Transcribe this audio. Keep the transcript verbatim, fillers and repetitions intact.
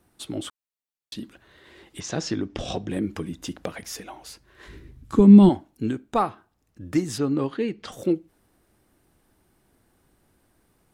possible. Et ça, c'est le problème politique par excellence. Comment ne pas déshonorer, tromper